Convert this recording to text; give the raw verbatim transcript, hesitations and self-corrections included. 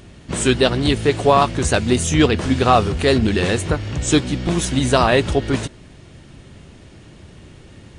Ce dernier fait croire que sa blessure est plus grave qu'elle ne l'est, ce qui pousse Lisa à être au petit.